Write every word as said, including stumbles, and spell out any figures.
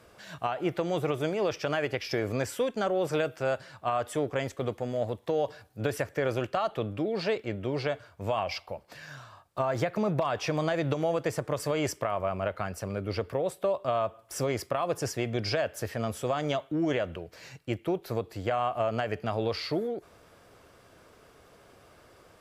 А, і тому зрозуміло, що навіть якщо і внесуть на розгляд а, цю українську допомогу, то досягти результату дуже і дуже важко. Як ми бачимо, навіть домовитися про свої справи американцям не дуже просто. Свої справи – це свій бюджет, це фінансування уряду. І тут от я навіть наголошу,